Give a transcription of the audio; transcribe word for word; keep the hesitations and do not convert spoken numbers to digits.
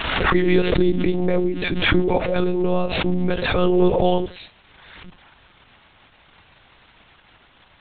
previously being married to two of Eleanor's maternal aunts.